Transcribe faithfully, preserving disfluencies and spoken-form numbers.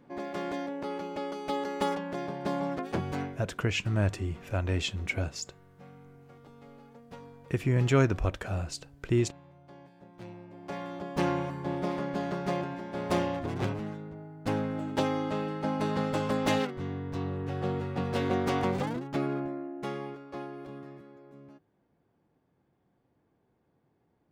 At Krishnamurti Foundation Trust. If you enjoy the podcast, please